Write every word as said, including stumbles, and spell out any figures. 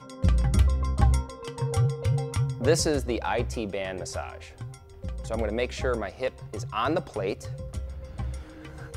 This is the I T band massage. So I'm going to make sure my hip is on the plate.